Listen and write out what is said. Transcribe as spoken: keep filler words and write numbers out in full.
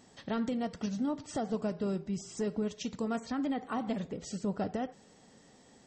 Რამდენად გრძნობთ საზოგადოების გვერდში დგომას, რამდენად ადარდებს ზოგადად?